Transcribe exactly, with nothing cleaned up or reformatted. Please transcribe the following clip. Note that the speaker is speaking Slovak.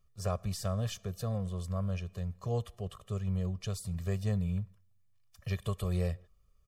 zapísané v špeciálnom zozname, že ten kód, pod ktorým je účastník vedený, že kto to je.